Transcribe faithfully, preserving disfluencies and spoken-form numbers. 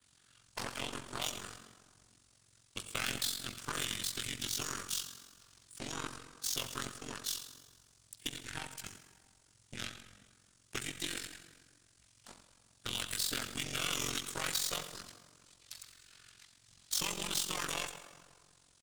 our Elder Brother the thanks and praise that he deserves for suffering for us. He didn't have to, you know, but he did. And like I said, we know that Christ suffered. So I want to start off